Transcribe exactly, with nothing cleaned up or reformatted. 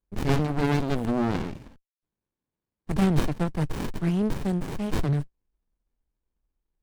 very, very lovely. Again, she felt that strange sensation of